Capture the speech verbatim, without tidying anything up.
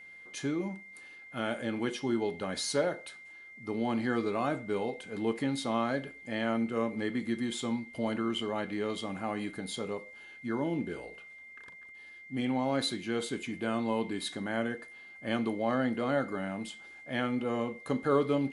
two, uh, in which we will dissect the one here that I've built and look inside and uh, maybe give you some pointers or ideas on how you can set up your own build. Meanwhile, I suggest that you download the schematic and the wiring diagrams and uh, compare them